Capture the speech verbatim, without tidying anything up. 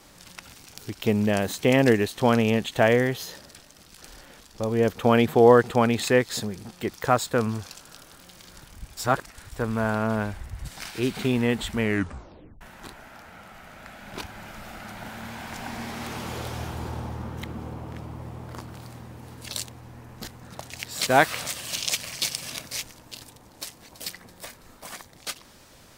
We can, uh, standard is twenty inch tires, but we have twenty-four, twenty-six, and we can get custom, custom uh, eighteen inch made. Stuck.